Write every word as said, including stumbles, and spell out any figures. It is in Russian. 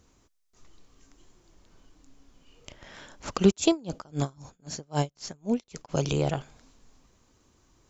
включи мне канал называется мультик валера